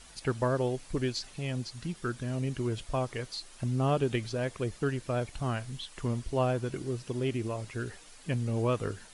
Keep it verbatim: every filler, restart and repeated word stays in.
Mister Bartle put his hands deeper down into his pockets, and nodded exactly thirty-five times, to imply that it was the lady lodger, and no other.